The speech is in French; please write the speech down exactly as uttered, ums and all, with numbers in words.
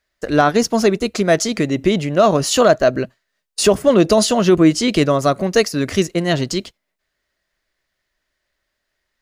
la responsabilité climatique des pays du Nord sur la table. Sur fond de tensions géopolitiques et dans un contexte de crise énergétique,